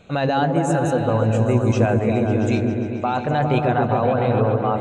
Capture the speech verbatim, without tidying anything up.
मैदान की संसद भवन सुधी विशाल रैली योजी पाकना टेकाना भाव और लोन